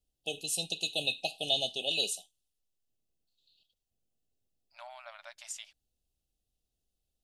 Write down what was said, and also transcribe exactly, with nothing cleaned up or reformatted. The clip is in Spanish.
porque siento que conectas con la naturaleza. No, la verdad que sí.